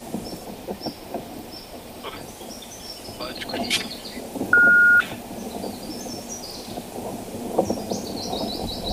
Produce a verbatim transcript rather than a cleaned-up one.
Bah du coup...